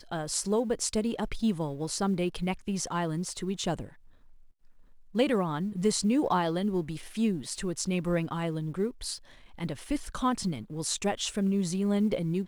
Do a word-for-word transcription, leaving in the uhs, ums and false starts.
A slow but steady upheaval will someday connect these islands to each other. Later on, this new island will be fused to its neighboring island groups, and a fifth continent will stretch from New Zealand and New